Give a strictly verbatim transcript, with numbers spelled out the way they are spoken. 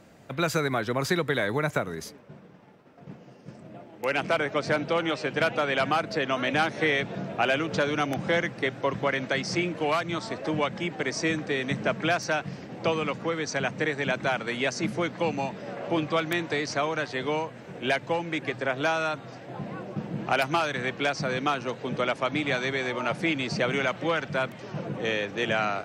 La Plaza de Mayo. Marcelo Peláez, buenas tardes. Buenas tardes, José Antonio. Se trata de la marcha en homenaje a la lucha de una mujer que por cuarenta y cinco años estuvo aquí presente en esta plaza todos los jueves a las tres de la tarde. Y así fue como puntualmente a esa hora llegó la combi que traslada a las madres de Plaza de Mayo junto a la familia de Eve de Bonafini. Se abrió la puerta eh, de la